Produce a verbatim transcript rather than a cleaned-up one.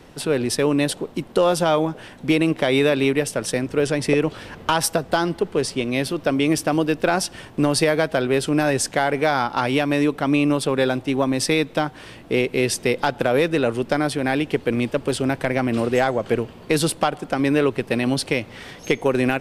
del Liceo UNESCO, y toda esa agua viene en caída libre hasta el centro de San Isidro, hasta tanto, pues, y en eso también estamos detrás, no se haga tal vez una descarga ahí a medio camino sobre la antigua meseta, eh, este, a través de la ruta nacional, y que permita pues una carga menor de agua, pero eso es parte también de lo que tenemos que, que coordinar.